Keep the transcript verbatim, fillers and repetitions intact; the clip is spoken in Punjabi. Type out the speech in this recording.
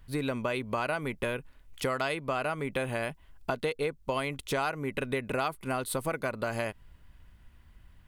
ਦੀ ਲੰਬਾਈ ਬਾਰਾਂ ਮੀਟਰ, ਚੌੜਾਈ ਬਾਰਾਂ ਮੀਟਰ ਹੈ ਅਤੇ ਇਹ ਪੋਇੰਟ ਚਾਰ ਮੀਟਰ ਦੇ ਡਰਾਫਟ ਨਾਲ ਸਫ਼ਰ ਕਰਦਾ ਹੈ।